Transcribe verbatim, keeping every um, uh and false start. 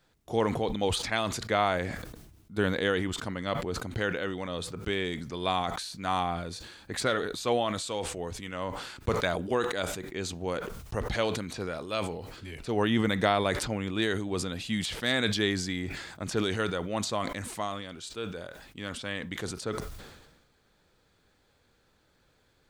quote unquote the most talented guy during the era he was coming up with compared to everyone else, the Bigs, the Locks, Nas, et cetera, so on and so forth, you know. But that work ethic is what propelled him to that level. Yeah. To where even a guy like Tony Lear, who wasn't a huge fan of Jay-Z until he heard that one song and finally understood that, you know what I'm saying? Because it took